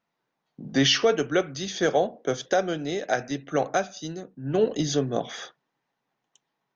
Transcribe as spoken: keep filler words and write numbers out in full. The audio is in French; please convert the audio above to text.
Des choix de blocs différents peuvent amener à des plans affines non isomorphes.